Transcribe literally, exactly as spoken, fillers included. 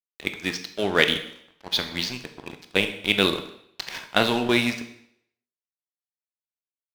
exist already for some reason that we'll explain in a little. As always,